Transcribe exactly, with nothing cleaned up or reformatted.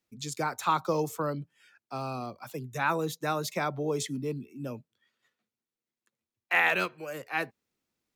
He just got Taco from, uh, I think, Dallas, Dallas Cowboys, who didn't, you know, add up, add